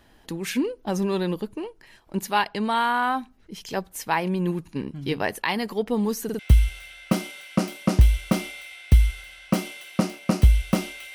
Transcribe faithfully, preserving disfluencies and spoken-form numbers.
duschen, also nur den Rücken. Und zwar immer, ich glaube, zwei Minuten mhm. jeweils. Eine Gruppe musste